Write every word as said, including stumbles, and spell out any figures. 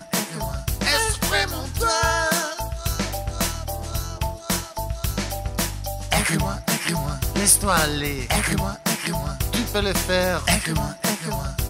Expérimente-toi. Écris-moi, écris-moi. Laisse-toi aller. Écris-moi, écris-moi. Tu peux le faire. Écris-moi, écris-moi.